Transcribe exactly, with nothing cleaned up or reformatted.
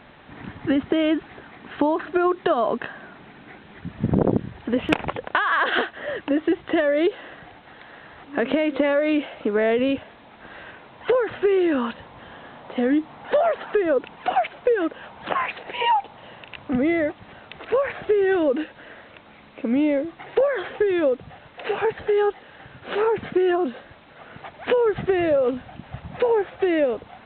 This is fourth-wheel dog. This is ah. This is Terry. Okay, Terry, you ready? Force field. Terry, force field. Force field. Force field. Come here. Force field. Come here. Force field. Force field. Force field. Force field. Force field.